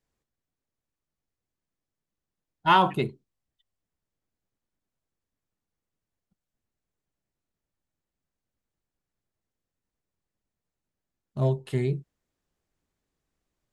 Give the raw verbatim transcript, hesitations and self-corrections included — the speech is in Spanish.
Ah, ok. Ok.